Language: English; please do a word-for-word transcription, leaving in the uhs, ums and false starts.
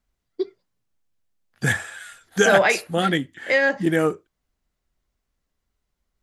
That's so I, funny. Uh, you know,